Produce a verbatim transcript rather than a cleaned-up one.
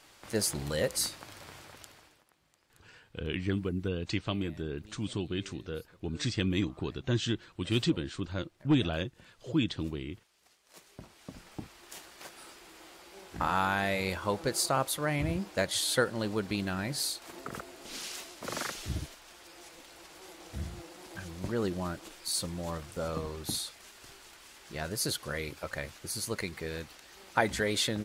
this lit. 呃，人文的这方面的著作为主的，我们之前没有过的，但是我觉得这本书它未来会成为。I hope it stops raining. That certainly would be nice. I really want some more of those. Yeah, this is great. Okay, this is looking good. Hydration.